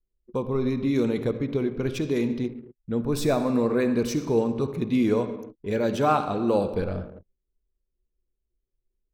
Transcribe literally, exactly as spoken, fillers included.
popolo di Dio nei capitoli precedenti, non possiamo non renderci conto che Dio era già all'opera.